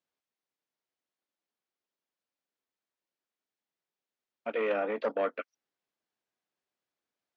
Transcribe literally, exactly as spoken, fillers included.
अरे यार ये तो बहुत